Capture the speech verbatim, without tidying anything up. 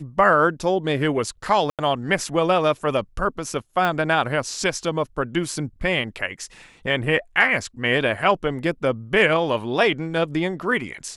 Bird told me he was calling on Miss Willella for the purpose of finding out her system of producing pancakes, and he asked me to help him get the bill of lading of the ingredients.